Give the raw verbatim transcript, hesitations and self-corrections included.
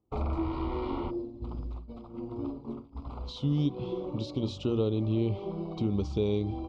Sweet. I'm just gonna strut on in here, doing my thing.